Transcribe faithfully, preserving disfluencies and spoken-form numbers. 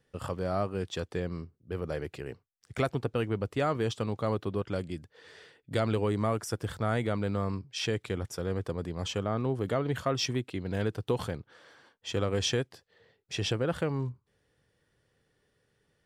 ברחבי הארץ שאתם בוודאי מכירים. הקלטנו את הפרק בבת ים ויש לנו כמה תודות להגיד. גם לרועי מרקס הטכנאי, גם לנועם שקל הצלמת המדהימה שלנו, וגם למיכל שוויקי, מנהלת התוכן של הרשת, ששווה לכם